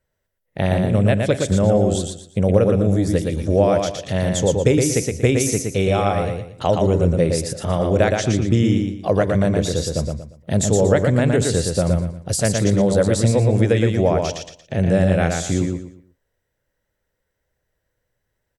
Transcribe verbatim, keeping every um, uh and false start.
And, you know, Netflix knows, you know, what are the movies that you've watched. And so a basic, basic A I, algorithm-based, uh, would actually be a recommender system. And so a recommender system essentially knows every single movie that you've watched, and then it asks you,